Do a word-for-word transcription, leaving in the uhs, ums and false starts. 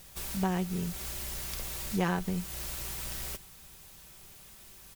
Valle, llave.